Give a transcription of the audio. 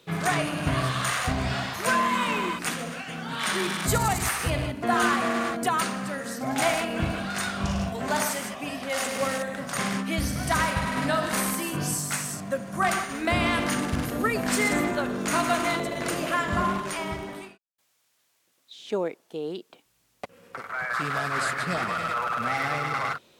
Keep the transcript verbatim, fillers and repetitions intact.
Short gate. T minus ten, nine,